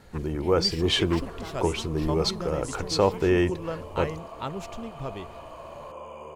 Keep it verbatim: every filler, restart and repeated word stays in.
The U S initially, of course, the U S uh, cuts off the aid, but